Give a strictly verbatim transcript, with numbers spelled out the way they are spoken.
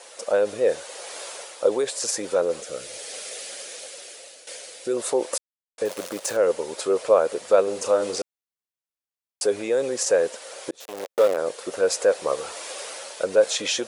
I am here. I wish to see Valentine. Villefort, it would be terrible to reply that Valentine was, so he only said that she was going out with her stepmother, and that she should